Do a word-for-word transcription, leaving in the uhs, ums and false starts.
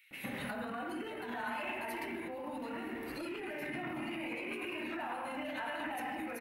அங்க வந்துட்டு அந்த அலை அடிச்சுட்டு போகும்போது